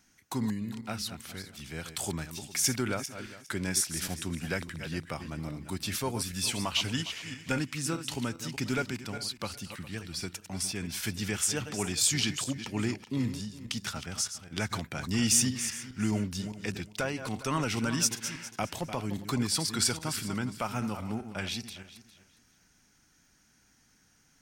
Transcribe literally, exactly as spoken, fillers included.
commune à son fait divers traumatique. C'est de là que naissent Les Fantômes du Lac, publiés par Manon Gauthier-Faure aux éditions Marchali, d'un épisode traumatique et de l'appétence particulière de cette ancienne fait diversière pour les sujets troubles, pour les on-dit qui traversent la campagne. Et ici, le on-dit est de taille. Quentin, la journaliste, apprend par une connaissance que certains phénomènes paranormaux agitent